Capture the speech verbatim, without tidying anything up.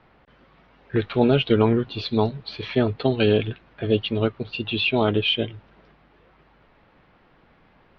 Le tournage de l'engloutissement s'est fait en temps réel avec une reconstitution à l'échelle.